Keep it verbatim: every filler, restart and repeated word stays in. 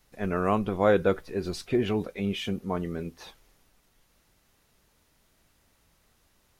and around the viaduct is a scheduled ancient monument.